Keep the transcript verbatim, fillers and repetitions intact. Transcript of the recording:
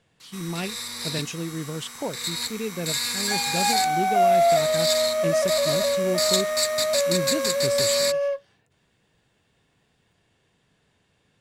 he might eventually reverse course. He tweeted that if Congress doesn't legalize DACA in six months, he will, quote, revisit this issue.